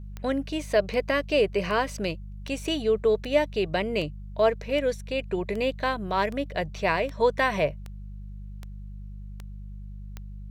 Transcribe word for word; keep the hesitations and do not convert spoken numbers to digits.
उनकी सभ्यता के इतिहास में, किसी यूटोपिया के बनने, और फिर उसके टूटने का मार्मिक अध्याय होता है।